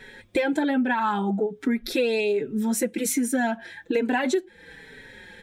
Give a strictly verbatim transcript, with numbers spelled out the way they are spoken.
tenta lembrar algo, porque você precisa lembrar de